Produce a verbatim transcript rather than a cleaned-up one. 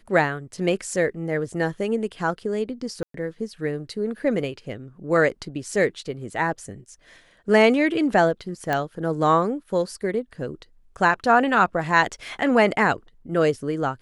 ground to make certain there was nothing in the calculated disorder of his room to incriminate him, were it to be searched in his absence. Lanyard enveloped himself in a long, full-skirted coat, clapped on an opera hat, and went out, noisily locking